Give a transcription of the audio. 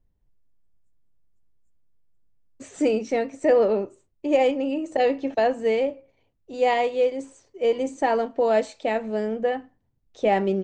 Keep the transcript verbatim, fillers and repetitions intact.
Sim, tinham que ser loucos. E aí ninguém sabe o que fazer. E aí eles, eles falam, pô, acho que a Wanda, que é a menina.